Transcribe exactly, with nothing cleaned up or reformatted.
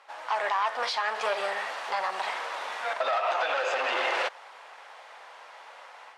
அவரோட ஆத்ம சாந்தி அடையும் நான் நம்புறேன். பல அற்புதங்களை செஞ்சு